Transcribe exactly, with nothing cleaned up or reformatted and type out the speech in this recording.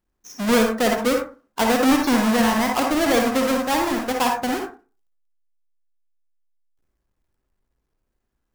use करके अगर तुम्हें चीनी बनाना है और तुम्हें वेजिटेबल्स का है तो पास्ता में